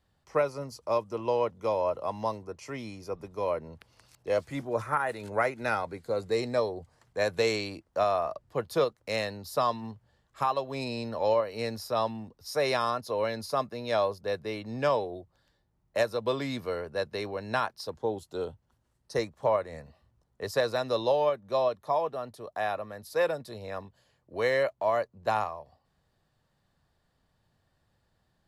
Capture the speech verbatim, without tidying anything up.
presence of the Lord God among the trees of the garden. There are people hiding right now because they know that they uh, partook in some Halloween or in some seance or in something else that they know as a believer that they were not supposed to take part in. It says, and the Lord God called unto Adam and said unto him, where art thou?